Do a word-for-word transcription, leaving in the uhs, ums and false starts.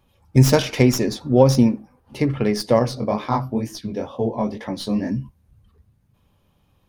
In such cases, waltzing typically starts about halfway through the whole of the consonant.